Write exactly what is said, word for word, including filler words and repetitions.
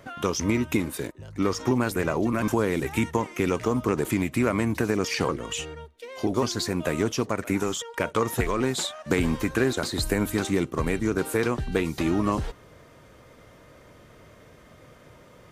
dos mil quince. Los Pumas de la UNAM fue el equipo que lo compró definitivamente de los Xolos. Jugó sesenta y ocho partidos, catorce goles, veintitrés asistencias y el promedio de cero punto veintiuno.